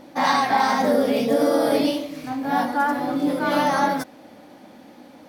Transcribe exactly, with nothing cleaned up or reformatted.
ദൂരെ ദൂരെ